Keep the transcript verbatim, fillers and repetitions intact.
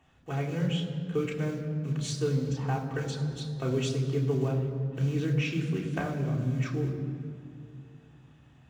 Wagoners, coachmen, and postilions have principles by which they give the way, and these are chiefly founded on mutual